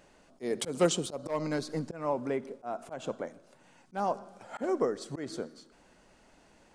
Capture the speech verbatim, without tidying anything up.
uh, transversus abdominis, internal oblique uh, fascial plane. Now, Herbert's reasons